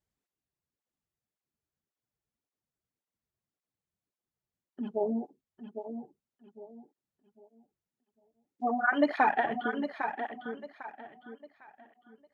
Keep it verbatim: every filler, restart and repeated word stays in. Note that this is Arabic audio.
هو هو هو هو عندِك حق أكيد. عندِك حق أكيد. عندِك حق أكيد. عندِك حق أكيد.